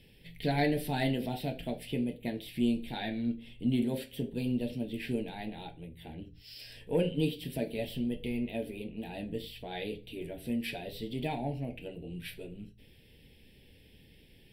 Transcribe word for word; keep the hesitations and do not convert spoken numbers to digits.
kleine, feine Wassertröpfchen mit ganz vielen Keimen in die Luft zu bringen, dass man sie schön einatmen kann. Und nicht zu vergessen mit den erwähnten ein bis zwei Teelöffeln Scheiße, die da auch noch drin rumschwimmen.